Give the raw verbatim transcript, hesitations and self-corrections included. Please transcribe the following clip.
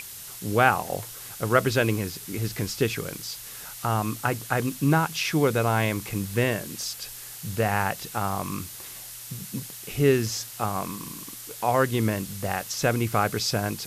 well, uh, representing his, his constituents, um, I, I'm not sure that I am convinced that um, his um, argument that seventy-five percent